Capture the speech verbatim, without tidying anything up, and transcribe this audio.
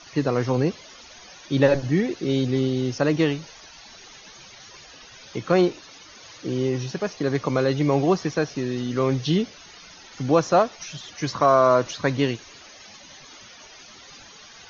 dans la journée. Il a bu et il est, ça l'a guéri. Et quand il, et je sais pas ce qu'il avait comme maladie, mais en gros c'est ça, ils l'ont dit, tu bois ça, tu, tu seras, tu seras guéri.